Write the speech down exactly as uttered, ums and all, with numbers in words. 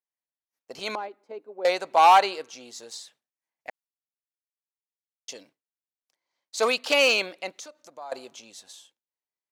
that he might take away the body of Jesus. So he came and took the body of Jesus.